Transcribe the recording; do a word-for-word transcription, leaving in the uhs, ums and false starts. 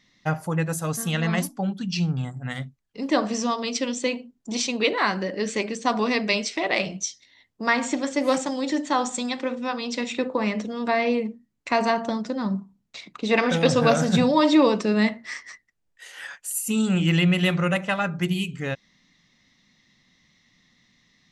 A folha da salsinha, ela é mais Aham. pontudinha, né? Então, visualmente eu não sei distinguir nada. Eu sei que o sabor é bem diferente. Mas se você gosta muito de salsinha, provavelmente eu acho que o coentro não vai casar tanto, não. Porque geralmente a pessoa gosta de um Aham. ou de outro, né? Sim, ele me lembrou daquela briga